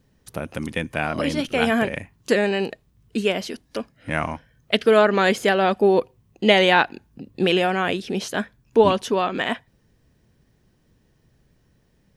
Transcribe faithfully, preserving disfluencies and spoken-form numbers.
että miten tämä olisi ehkä lähtee. Ihan sellainen jees juttu. Joo. Että kun normaalisti siellä on joku neljä miljoonaa ihmistä, puolet Suomea.